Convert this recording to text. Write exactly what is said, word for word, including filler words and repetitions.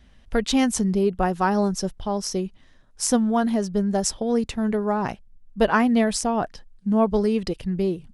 Perchance indeed by violence of palsy, some one has been thus wholly turned awry, but I ne'er saw it, nor believed it can be.